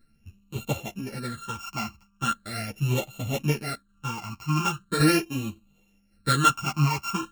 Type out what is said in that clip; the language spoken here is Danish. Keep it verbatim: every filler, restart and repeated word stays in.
Danmark har